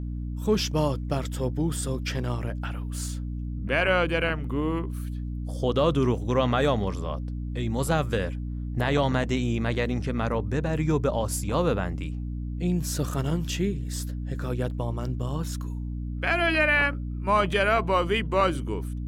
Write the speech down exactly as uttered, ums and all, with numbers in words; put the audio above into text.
خوش باد بر تو بوس و کنار عروس. برادرم گفت خدا دروغگو را میامرزاد. ای مزور، نیامده ای مگر اینکه مرا ببری و به آسیا ببندی؟ این سخنان چیست؟ حکایت با من بازگو. برادرم ماجرا با وی باز گفت.